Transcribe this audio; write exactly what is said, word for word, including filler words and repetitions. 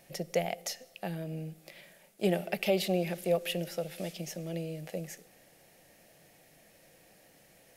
to debt. Um, you know, occasionally you have the option of sort of making some money and things.